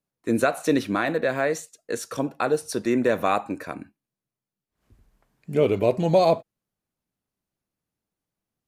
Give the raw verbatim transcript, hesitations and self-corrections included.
Den Satz, den ich meine, der heißt, es kommt alles zu dem, der warten kann. Ja, dann warten wir mal ab.